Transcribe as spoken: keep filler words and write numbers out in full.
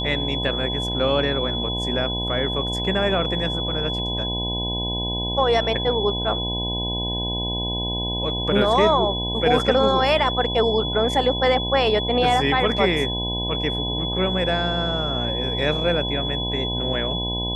en Internet Explorer o en Mozilla Firefox. ¿Qué navegador tenías cuando eras chiquita? Obviamente Google Chrome. O- pero es que, No, Gu- pero Google es que el Chrome no Google, era porque Google Chrome salió fue después. Yo tenía era sí, Firefox. porque, porque Google Chrome era, es, es relativamente nuevo.